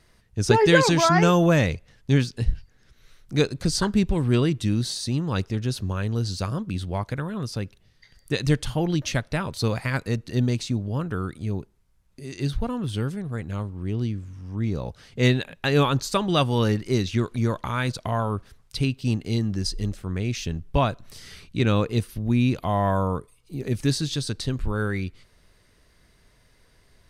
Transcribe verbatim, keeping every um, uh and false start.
It's like I there's know, there's right? no way. There's because some people really do seem like they're just mindless zombies walking around. It's like they're totally checked out. So it it, it makes you wonder, you know, is what I'm observing right now really real? And you know, on some level, it is. Your your eyes are taking in this information, but you know, if we are, if this is just a temporary